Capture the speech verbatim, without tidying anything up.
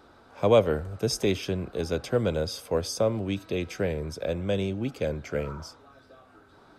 However, this station is a terminus for some weekday trains and many weekend trains.